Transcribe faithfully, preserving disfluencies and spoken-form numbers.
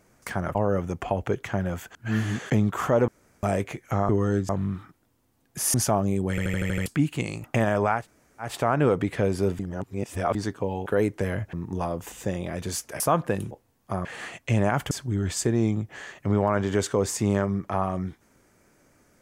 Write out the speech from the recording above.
kind of aura of the pulpit, kind of mm-hmm. incredible, like uh, words, um, sing-songy way of speaking. And I latched, latched onto it because of, you know, the musical great there, love thing. I just, something. Um, and after we were sitting and we wanted to just go see him, um,